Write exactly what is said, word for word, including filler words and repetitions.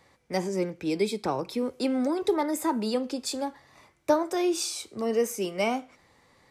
nessas Olimpíadas de Tóquio e muito menos sabiam que tinha tantas, vamos dizer assim, né,